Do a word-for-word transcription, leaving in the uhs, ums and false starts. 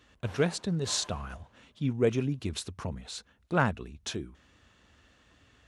Addressed in this style, he readily gives the promise, gladly too.